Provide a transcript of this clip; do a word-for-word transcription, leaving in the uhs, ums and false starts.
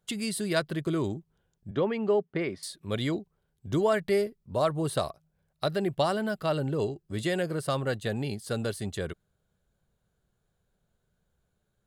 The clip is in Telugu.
పోర్చుగీసు యాత్రికులు డొమింగో పేస్ మరియు డువార్టే బార్బోసా అతని పాలనా కాలంలో విజయనగర సామ్రాజ్యాన్ని సందర్శించారు.